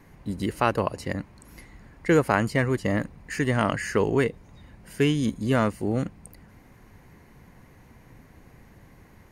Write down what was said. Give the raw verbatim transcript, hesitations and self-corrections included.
以及发多少钱。这个法案签署前，世界上首位非裔亿万富翁